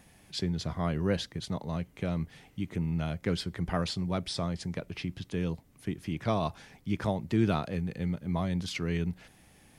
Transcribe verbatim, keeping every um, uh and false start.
seen as a high risk. It's not like um, you can uh, go to a comparison website and get the cheapest deal for, for your car. You can't do that in, in, in my industry. And